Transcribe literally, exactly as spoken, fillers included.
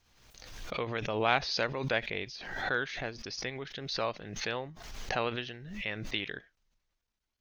Over the last several decades, Hirsch has distinguished himself in film, television, and theatre.